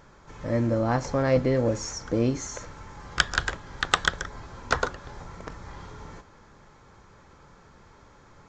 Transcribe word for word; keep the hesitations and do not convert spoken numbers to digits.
And the last one I did was space.